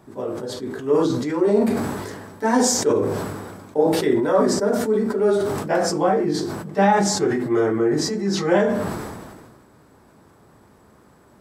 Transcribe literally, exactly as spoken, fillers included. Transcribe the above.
valve must be closed during diastole. Okay, now it's not fully closed. That's why it's diastolic murmur. You see this red?